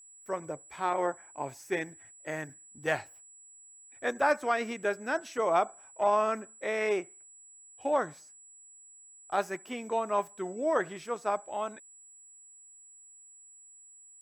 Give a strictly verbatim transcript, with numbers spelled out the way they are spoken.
from the power of sin and death. And that's why he does not show up on a horse as a king going off to war. He shows up on